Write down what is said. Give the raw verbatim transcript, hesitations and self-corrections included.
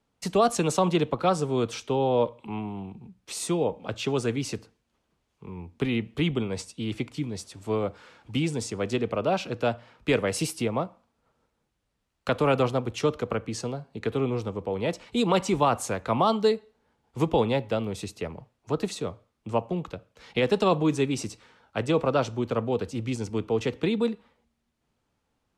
Ситуации на самом деле показывают, что м, все, от чего зависит м, при, прибыльность и эффективность в бизнесе, в отделе продаж, это первая система, которая должна быть четко прописана и которую нужно выполнять, и мотивация команды выполнять данную систему. Вот и все. Два пункта. И от этого будет зависеть, отдел продаж будет работать и бизнес будет получать прибыль,